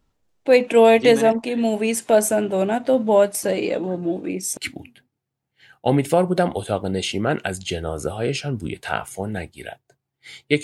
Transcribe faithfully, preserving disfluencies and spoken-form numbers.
Ugye, patriotism mert की मूवीज पसंद हो ना तो बहुत सही है वो मूवीज. بود. امیدوار بودم اتاق نشیمن از جنازه هایشان بوی تعفن نگیرد. یک